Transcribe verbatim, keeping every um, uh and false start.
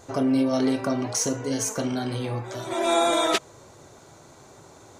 करने वाले का मकसद ऐश करना नहीं होता।